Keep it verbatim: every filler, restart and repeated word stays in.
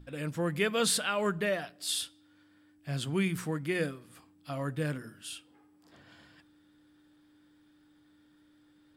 and forgive us our debts as we forgive our debtors.